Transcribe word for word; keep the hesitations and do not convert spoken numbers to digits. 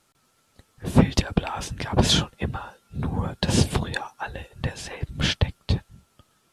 Filterblasen gab es schon immer, nur dass früher alle in derselben steckten.